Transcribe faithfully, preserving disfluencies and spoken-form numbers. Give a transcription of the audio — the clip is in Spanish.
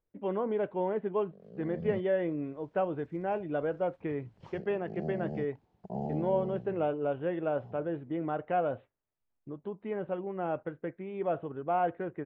Tipo, ¿no? Mira, con ese gol se metían ya en octavos de final y la verdad que qué pena, qué pena que, que no, no estén la- las reglas tal vez bien marcadas. ¿No? ¿Tú tienes alguna perspectiva sobre el V A R? ¿Crees que